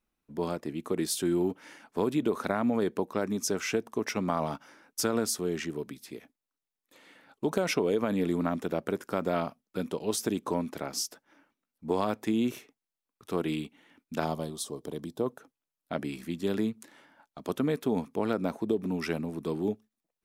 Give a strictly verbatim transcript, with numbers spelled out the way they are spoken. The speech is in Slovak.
Bohatí vykoristujú, vhodí do chrámovej pokladnice všetko, čo mala, celé svoje živobytie. Lukášovo evanjelium nám teda predkladá tento ostrý kontrast bohatých, ktorí dávajú svoj prebytok, aby ich videli, a potom je tu pohľad na chudobnú ženu, vdovu,